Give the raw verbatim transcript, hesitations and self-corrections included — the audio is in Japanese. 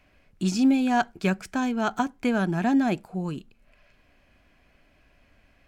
いじめや虐待はあってはならない行為。